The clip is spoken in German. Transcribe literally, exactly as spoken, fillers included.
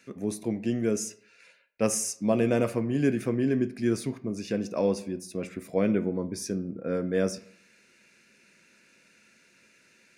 wo es darum ging, dass, dass man in einer Familie, die Familienmitglieder sucht man sich ja nicht aus, wie jetzt zum Beispiel Freunde, wo man ein bisschen äh, mehr